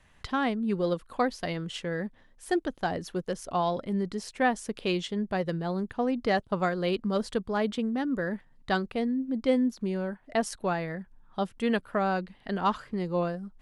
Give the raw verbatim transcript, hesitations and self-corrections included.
time you will, of course, I am sure, sympathize with us all in the distress occasioned by the melancholy death of our late most obliging member, Duncan Dinsmuir, Esquire, of Dunacrag and Auchnagoil,